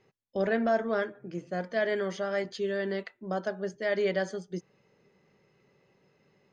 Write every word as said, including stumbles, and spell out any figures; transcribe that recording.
Horren barruan, gizartearen osagai txiroenek batak besteari erasoz bizi dute.